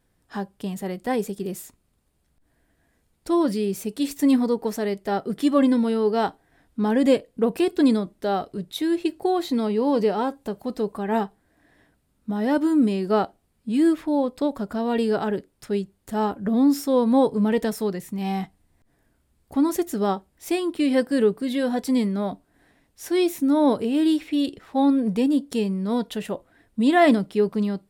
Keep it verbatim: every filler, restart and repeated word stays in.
発見された遺跡です。当時石室に施された浮き彫りの模様がまるでロケットに乗った宇宙飛行士のようであったことから、マヤ文明が ユーフォー と関わりがあるといった論争も生まれたそうですね。この説はせんきゅうひゃくろくじゅうはちねんのスイスのエーリフィ・フォン・デニケンの著書未来の記憶によっ